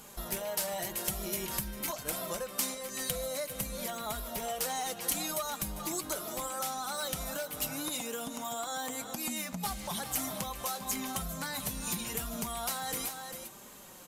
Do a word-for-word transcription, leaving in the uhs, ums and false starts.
कराची बरबर बेले दिया कराची वा दूध मलाई रखीर मार की पापाची बाबाची मन हीर मार